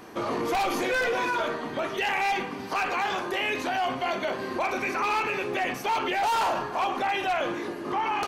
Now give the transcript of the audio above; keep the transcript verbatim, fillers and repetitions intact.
Zo simpel is het! Want jij gaat de hele teringzooi oppakken! Want het is aan in de tent, snap je? Oké dan! Kom!